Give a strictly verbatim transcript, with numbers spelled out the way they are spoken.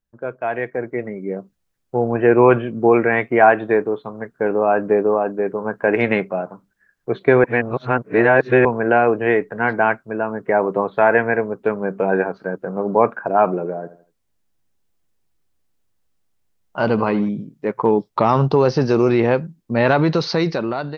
उनका कार्य करके नहीं गया। वो मुझे रोज बोल रहे हैं कि आज दे दो, सबमिट कर दो, आज दे दो, आज दे दो, मैं कर ही नहीं पा रहा हूँ। उसके वजह में नुकसान मेरा को मिला, मुझे इतना डांट मिला, मैं क्या बताऊँ। सारे मेरे मित्र में तो आज हंस रहे थे, मेरे को बहुत खराब लगा आज। अरे भाई देखो, काम तो वैसे जरूरी है। मेरा भी तो सही चल रहा है।